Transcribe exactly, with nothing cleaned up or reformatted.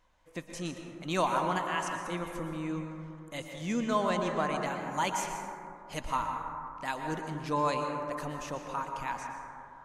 fifteen. And yo, I want to ask a favor from you. If you know anybody that likes hip-hop, that would enjoy the Come Up Show podcast,